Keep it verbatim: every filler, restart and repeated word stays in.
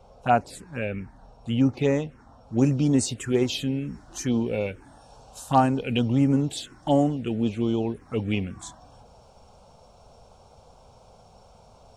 that um, the U K will be in a situation to uh, find an agreement on the withdrawal agreement.